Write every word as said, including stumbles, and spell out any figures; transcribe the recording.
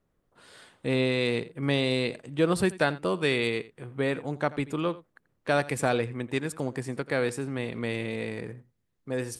Eh, me, yo no soy tanto de ver un capítulo cada que sale, ¿me entiendes? Como que siento que a veces me, me, me